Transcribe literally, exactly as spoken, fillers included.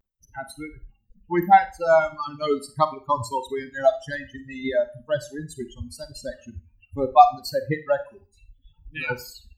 Absolutely. We've had, um, I know there's a couple of consoles we ended up changing the uh, compressor in switch on the center section for a button that said hit record. Yes.